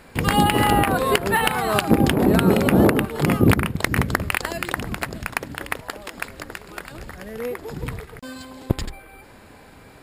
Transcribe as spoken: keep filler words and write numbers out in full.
Oh, super. Allez, allez.